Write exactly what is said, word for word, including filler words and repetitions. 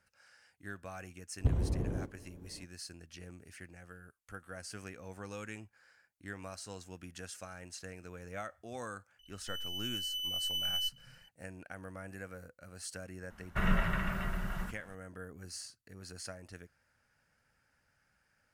your body gets into a state of apathy. We see this in the gym. If you're never progressively overloading, your muscles will be just fine staying the way they are, or you'll start to lose muscle mass. And I'm reminded of a of a study that they did. I can't remember. It was it was a scientific